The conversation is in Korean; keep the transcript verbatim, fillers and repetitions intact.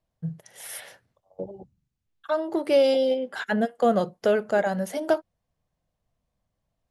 음. 어 '한국에 가는 건 어떨까.'라는 생각